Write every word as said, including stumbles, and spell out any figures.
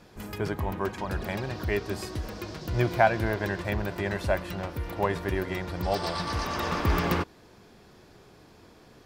physical and virtual entertainment and create this new category of entertainment at the intersection of toys, video games, and mobile.